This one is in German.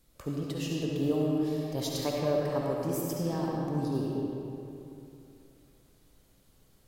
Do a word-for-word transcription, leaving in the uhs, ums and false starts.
politischen Begehung der Strecke Capodistria-Bouillé.